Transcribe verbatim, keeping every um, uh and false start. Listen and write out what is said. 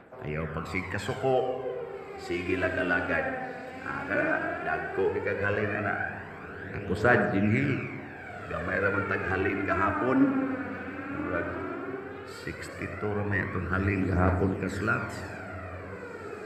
Ayaw pagsingkasuko, sige lag-alagad. Ah, kaya, dagko kikaghalin na na. Ako sad, dinhi, gamay raman taghalin kahapon. sixty-two ramay itong halin kahapon ka slots.